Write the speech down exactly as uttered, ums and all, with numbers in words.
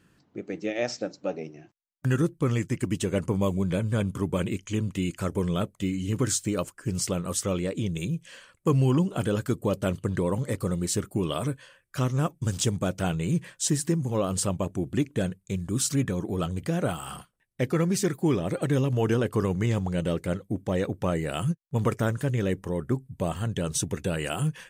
B P J S, dan sebagainya. Menurut peneliti kebijakan pembangunan dan perubahan iklim di Carbon Lab di University of Queensland, Australia ini, pemulung adalah kekuatan pendorong ekonomi sirkular karena menjembatani sistem pengelolaan sampah publik dan industri daur ulang negara. Ekonomi sirkular adalah model ekonomi yang mengandalkan upaya-upaya mempertahankan nilai produk, bahan, dan sumber daya